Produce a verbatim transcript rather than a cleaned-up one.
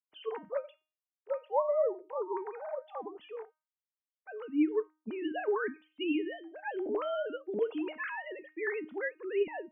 You, you that word see this. I love looking at an experience where somebody has